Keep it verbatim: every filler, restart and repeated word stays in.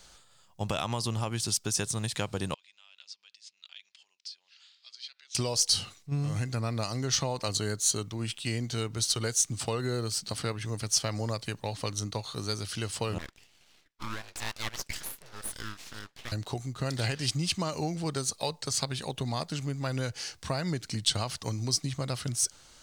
Und bei Amazon habe ich das bis jetzt noch nicht gehabt, bei den Originalen, also bei diesen Eigenproduktionen. Also ich habe jetzt Lost hm. äh, hintereinander angeschaut, also jetzt äh, durchgehend äh, bis zur letzten Folge. Das, dafür habe ich ungefähr zwei Monate gebraucht, weil es sind doch sehr, sehr viele Folgen. Beim Gucken können. Da hätte ich nicht mal irgendwo, das, das habe ich automatisch mit meiner Prime-Mitgliedschaft und muss nicht mal dafür ins